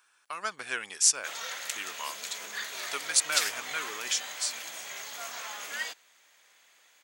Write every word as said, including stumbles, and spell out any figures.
I remember hearing it said, he remarked, that Miss Mary had no relations.